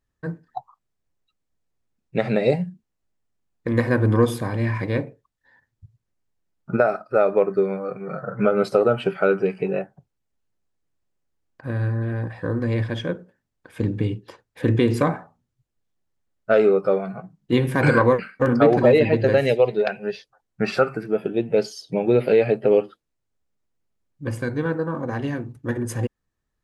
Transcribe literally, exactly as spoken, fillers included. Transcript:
ان احنا ايه؟ إن إحنا بنرص عليها حاجات. لا لا، برضو ما ما بنستخدمش في حالات زي كده. آه إحنا قلنا هي خشب في البيت، في البيت صح؟ ايوه طبعا. ينفع تبقى بره البيت او ولا في هي في اي البيت حتة تانية بس؟ برضو، يعني مش مش شرط تبقى في البيت بس، موجودة في اي حتة برضو. بستخدمها إن أنا أقعد عليها، مجلس عليها.